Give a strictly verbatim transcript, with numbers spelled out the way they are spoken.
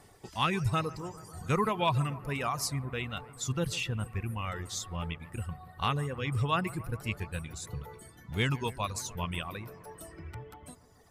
ఆయుధాలతో గరుడ వాహనంపై ఆసీనుడైన సుదర్శన పెరుమాళ్ స్వామి విగ్రహం ఆలయ వైభవానికి ప్రతీకగా నిలుస్తున్నది. వేణుగోపాల స్వామి ఆలయం